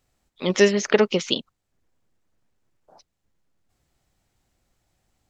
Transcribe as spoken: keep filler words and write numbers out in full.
Entonces creo que sí.